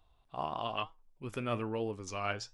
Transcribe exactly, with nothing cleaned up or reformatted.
Ah, with another roll of his eyes.